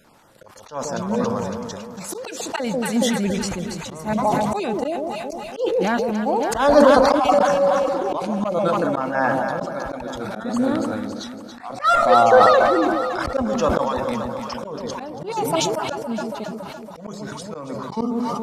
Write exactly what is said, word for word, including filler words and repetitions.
Очоос сайн болоо гэж. Эсвэл эзэн шиг мэлж тийм сайн болохгүй юу те? Яг юм уу? Өнөөдөр манай атам гэж одоо гоё юм. Хүмүүс хэлсэн нэг